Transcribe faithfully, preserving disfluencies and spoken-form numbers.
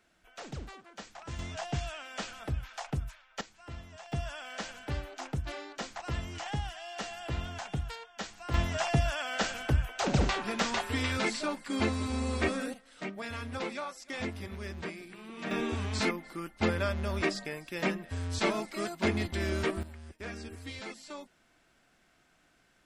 You know it feels so good when I know you're skanking with me. So good when I know you're skanking. So good when you do. Yes, it feels so good.